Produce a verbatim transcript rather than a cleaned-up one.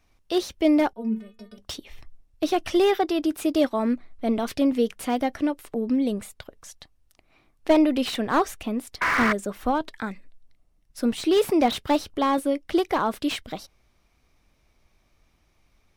Ich bin der Umweltdetektiv. Ich erkläre dir die C D-ROM, wenn du auf den Wegzeigerknopf oben links drückst. Wenn du dich schon auskennst, fange sofort an. Zum Schließen der Sprechblase klicke auf die Sprech.